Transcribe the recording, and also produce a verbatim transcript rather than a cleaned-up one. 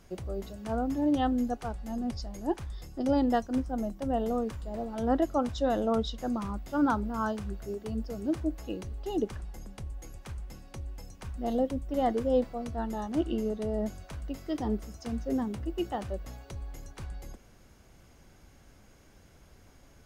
പോയിട്ടുണ്ട്. അതുകൊണ്ടാണ് ഞാൻ എന്താ പറഞ്ഞതെന്ന് വെച്ചാൽ നിങ്ങൾ ഉണ്ടാക്കുന്ന സമയത്ത് വെള്ളം ഒഴിക്കാതെ വളരെ കുറച്ച് വെള്ളം ഒഴിച്ചിട്ട് മാത്രം നമ്മൾ ആ ഇൻഗ്രീഡിയൻസ് ഒന്ന് കുക്ക് ചെയ്തിട്ട് എടുക്കാം. വെള്ളം ഒരു ഇത്തിരി അധികമായി പോയതുകൊണ്ടാണ് ഈ ഒരു തിക്ക് കൺസിസ്റ്റൻസി നമുക്ക് കിട്ടാത്തത്.